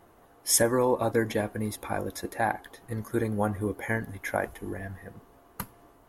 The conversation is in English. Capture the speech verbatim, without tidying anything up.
Several other Japanese pilots attacked, including one who apparently tried to ram him.